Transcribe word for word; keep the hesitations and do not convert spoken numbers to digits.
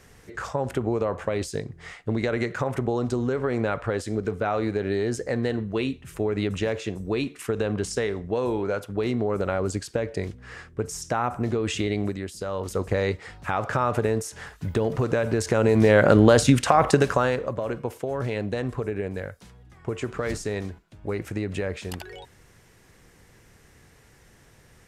comfortable with our pricing, and we got to get comfortable in delivering that pricing with the value that it is, and then wait for the objection, wait for them to say, whoa, that's way more than I was expecting. But stop negotiating with yourselves, okay? Have confidence. Don't put that discount in there unless you've talked to the client about it beforehand, then put it in there. Put your price in, wait for the objection.